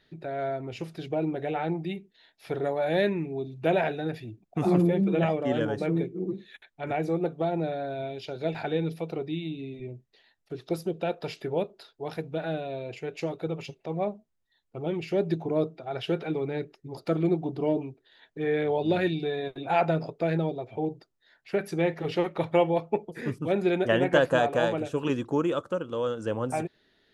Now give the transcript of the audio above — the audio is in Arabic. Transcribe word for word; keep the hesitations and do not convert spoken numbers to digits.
انت ما شفتش بقى المجال عندي في الروقان والدلع اللي انا فيه، انا حرفيا في دلع احكي لي يا وروقان والله باشا. بجد. انا عايز اقول لك بقى، انا شغال حاليا الفتره دي في القسم بتاع التشطيبات، واخد بقى شويه شقق كده بشطبها. تمام، شويه ديكورات على شويه الوانات، مختار لون الجدران. إيه والله ال- القعده هنحطها هنا ولا الحوض، شويه سباكه وشويه كهرباء. وانزل انقي يعني انت ك نجف مع ك العملاء. كشغل ديكوري اكتر، اللي هو زي مهندس